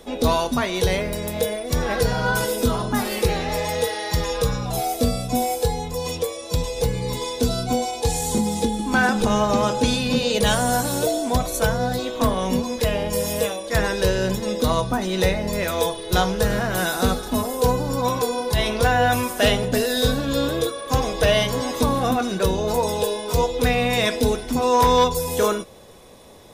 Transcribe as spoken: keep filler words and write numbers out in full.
ก็ไปแล้วก็ไปแล้วมาพอตีน้ำหมดสายผ่องแก้วเจริญก็ไปแล้วลำหน้าโพแต่งลำแต่งตื้อห้องแต่งคอนโดพวกแม่ปุดโทจน